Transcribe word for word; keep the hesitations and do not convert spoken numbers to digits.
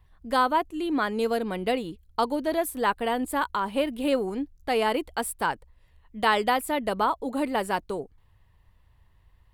गावातली मान्यवर मंडळी अगोदरच लाकडांचा आहेर घेऊन तयारीत असतात. डालडाचा डबा उघडला जातो.